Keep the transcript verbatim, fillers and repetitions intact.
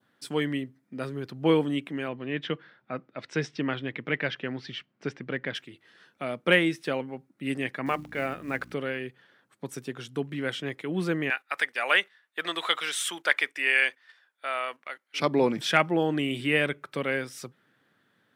svojimi, nazvime to, bojovníkmi alebo niečo a, a v ceste máš nejaké prekážky a musíš cez tie prekážky uh, prejsť, alebo je nejaká mapka, na ktorej v podstate akože dobývaš nejaké územia a tak ďalej. Jednoducho akože sú také tie uh, šablóny. šablóny hier, ktoré sa